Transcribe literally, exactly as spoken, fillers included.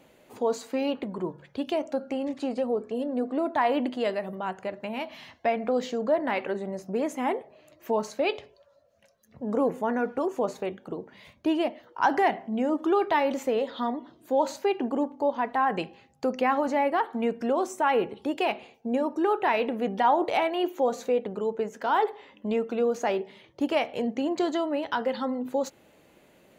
Phosphate group, ठीक है। तो तीन चीज़ें होती हैं न्यूक्लियोटाइड की अगर हम बात करते हैं, pentose sugar, nitrogenous base and phosphate group, one और टू फॉस्फेट ग्रुप, ठीक है। अगर न्यूक्लियोटाइड से हम फॉस्फेट ग्रुप को हटा दें तो क्या हो जाएगा, न्यूक्लियोसाइड, ठीक है। Nucleotide without any phosphate group is called nucleoside, ठीक है। इन तीन चीज़ों में अगर हम